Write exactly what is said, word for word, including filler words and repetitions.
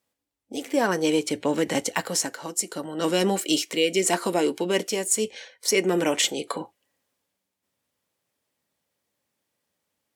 Nikdy ale neviete povedať, ako sa k hocikomu novému v ich triede zachovajú pubertiaci v siedmom ročníku.